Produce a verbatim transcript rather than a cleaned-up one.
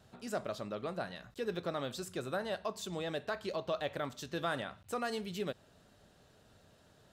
i zapraszam do oglądania. Kiedy wykonamy wszystkie zadania, otrzymujemy taki oto ekran wczytywania. Co na nim widzimy?